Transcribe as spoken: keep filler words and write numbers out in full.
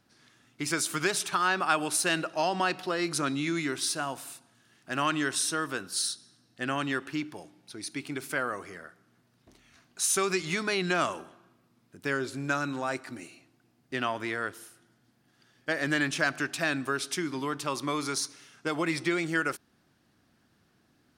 He says, "For this time I will send all my plagues on you yourself and on your servants and on your people." So he's speaking to Pharaoh here. "So that you may know that there is none like me in all the earth." And then in chapter ten, verse two, the Lord tells Moses that what he's doing here to